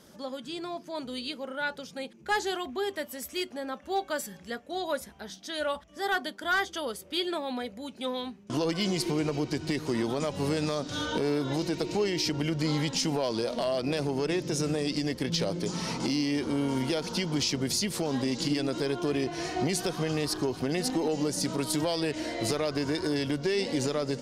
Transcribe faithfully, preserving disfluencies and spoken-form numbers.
благодійного фонду Ігор Ратушний каже, робити це слід не на показ для когось, а щиро, заради кращого спільного майбутнього. Благодійність повинна бути тихою, вона повинна бути такою, щоб люди її відчували, а не говорити за неї і не кричати. І я хотів би, щоб всі фонди, які є на території міста Хмельницького, Хмельницької області, працювали заради людей і заради